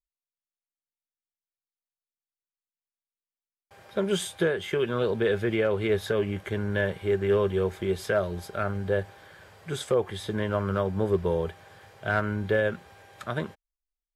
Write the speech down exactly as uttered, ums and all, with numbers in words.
So I'm just uh, shooting a little bit of video here so you can uh, hear the audio for yourselves, and uh, just focusing in on an old motherboard, and uh, I think